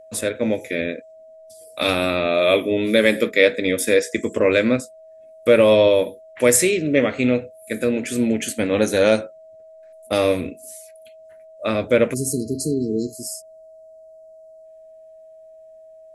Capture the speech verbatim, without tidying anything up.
hacer como que a algún evento que haya tenido ese, ese tipo de problemas. Pero, pues sí, me imagino que entran muchos, muchos menores de edad. Am, ah, pero pues es,